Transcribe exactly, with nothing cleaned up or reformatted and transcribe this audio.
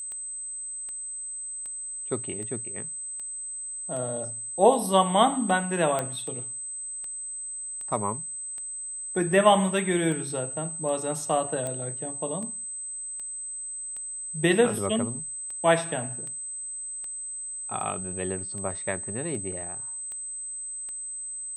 Çok iyi, çok iyi. Ee, o zaman bende de var bir soru. Tamam. Böyle devamlı da görüyoruz zaten. Bazen saat ayarlarken falan. Hadi Belarus'un bakalım. başkenti. Abi Belarus'un başkenti nereydi ya?